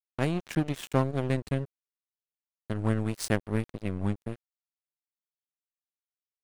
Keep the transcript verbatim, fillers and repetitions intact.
Are you truly stronger, Linton, than when we separated in winter?